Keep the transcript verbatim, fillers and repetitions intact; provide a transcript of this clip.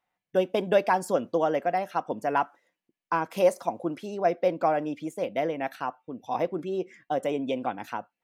โดยเป็นโดยการส่วนตัวเลยก็ได้ครับผมจะรับอ่าเคสของคุณพี่ไว้เป็นกรณีพิเศษได้เลยนะครับคุณขอให้คุณพี่เอ่อใจเย็นๆก่อนนะครับ